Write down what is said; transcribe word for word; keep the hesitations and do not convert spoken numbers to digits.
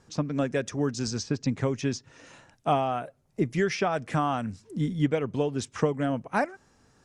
something like that towards his assistant coaches. Uh, if you're Shad Khan, you, you better blow this program up. I don't